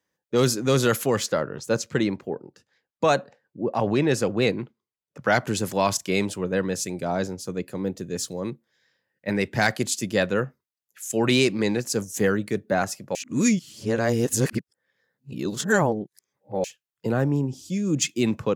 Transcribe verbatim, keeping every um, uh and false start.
Those those are four starters. That's pretty important. But a win is a win. The Raptors have lost games where they're missing guys, and so they come into this one, and they package together forty-eight minutes of very good basketball. And I mean huge input